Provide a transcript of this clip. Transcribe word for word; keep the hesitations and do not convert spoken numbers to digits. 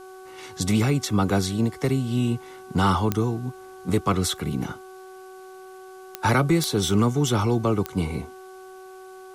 zdvíhajíc magazín, který jí náhodou vypadl z klína. Hrabě se znovu zahloubal do knihy.